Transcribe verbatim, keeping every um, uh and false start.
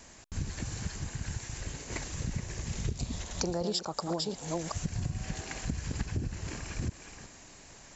Ты горишь как вонь.